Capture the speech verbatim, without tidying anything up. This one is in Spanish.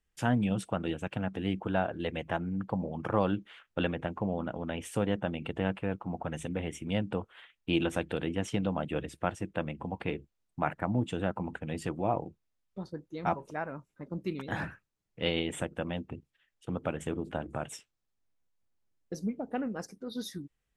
años, cuando ya saquen la película, le metan como un rol o le metan como una, una historia también que tenga que ver como con ese envejecimiento y los actores ya siendo mayores, parce, también como que marca mucho, o sea, como que uno dice, wow, Pasó el ah, tiempo, claro, hay continuidad. eh, exactamente, eso me parece brutal, parce. Es muy bacano y más que todo eso se